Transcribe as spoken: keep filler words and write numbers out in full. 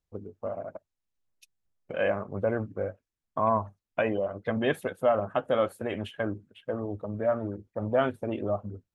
ف يعني مدرب. اه ايوه، يعني كان بيفرق فعلا حتى لو الفريق مش حلو مش حلو، وكان بيعمل كان بيعمل فريق لوحده.